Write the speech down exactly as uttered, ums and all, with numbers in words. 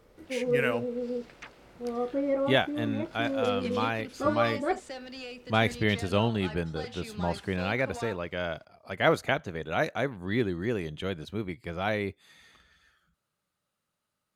you know. Yeah, and I, uh, my my my experience has only been the, the small screen, and I got to say, like, uh, like I was captivated. I, I really really enjoyed this movie because I